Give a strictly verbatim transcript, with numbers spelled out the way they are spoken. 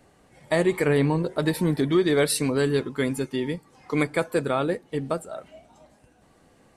Eric Raymond ha definito i due diversi modelli organizzativi come "cattedrale" e "bazar".